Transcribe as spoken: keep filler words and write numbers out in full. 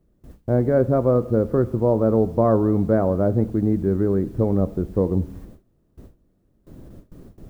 Uh, guys, how about, uh, first of all, that old barroom ballad? I think we need to really tone up this program.